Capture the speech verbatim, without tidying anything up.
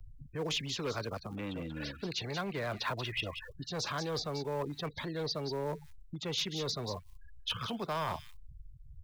백오십이 석을 가져갔단 말이죠. 그런데 재미난 게 잘 보십시오. 이천사 년 선거, 이천팔 년 선거, 이천십이 년 선거 전부 다